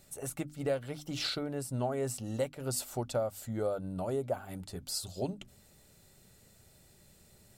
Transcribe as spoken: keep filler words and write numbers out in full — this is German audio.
Es gibt wieder richtig schönes, neues, leckeres Futter für neue Geheimtipps rund